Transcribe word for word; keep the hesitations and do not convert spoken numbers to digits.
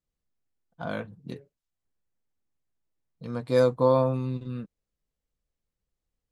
A ver, yo, yo me quedo con